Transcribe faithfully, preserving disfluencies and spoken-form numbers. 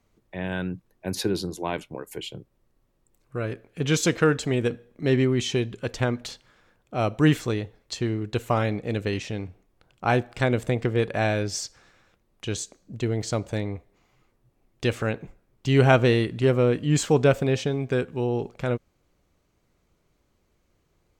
and and citizens' lives more efficient. Right. It just occurred to me that maybe we should attempt uh, briefly to define innovation. I kind of think of it as just doing something different. Do you have a do you have a useful definition that will kind of